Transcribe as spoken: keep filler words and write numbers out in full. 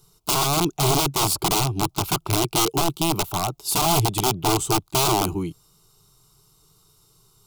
تاہم اہل تذکرہ متفق ہیں کہ ان کی وفات سنہ ہجری دو سو تیرہ میں ہوئی۔